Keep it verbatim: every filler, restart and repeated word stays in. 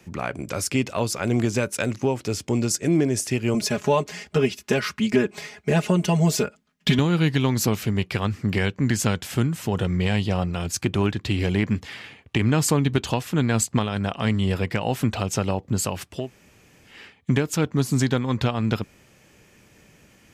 bleiben. Das geht aus einem Gesetzentwurf des Bundesinnenministeriums hervor, berichtet der Spiegel. Mehr von Tom Husse. Die neue Regelung soll für Migranten gelten, die seit fünf oder mehr Jahren als Geduldete hier leben. Demnach sollen die Betroffenen erstmal eine einjährige Aufenthaltserlaubnis auf Probe. In der Zeit müssen sie dann unter anderem